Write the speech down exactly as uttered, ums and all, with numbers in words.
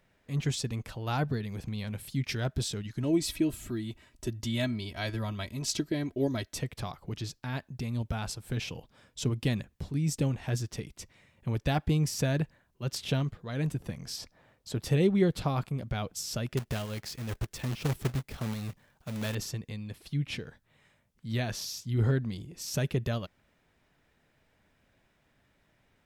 interested in collaborating with me on a future episode, you can always feel free to D M me either on my Instagram or my TikTok, which is at Daniel Bass Official. So again, please don't hesitate. And with that being said, let's jump right into things. So today we are talking about psychedelics and their potential for becoming a medicine in the future. Yes, you heard me, psychedelic.